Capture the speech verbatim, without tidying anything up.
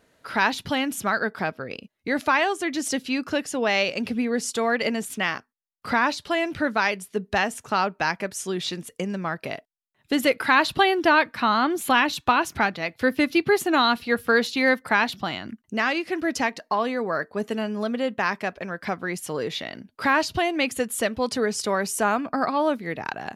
CrashPlan Smart Recovery. Your files are just a few clicks away and can be restored in a snap. CrashPlan provides the best cloud backup solutions in the market. Visit CrashPlan.com slash Boss Project for fifty percent off your first year of CrashPlan. Now you can protect all your work with an unlimited backup and recovery solution. CrashPlan makes it simple to restore some or all of your data.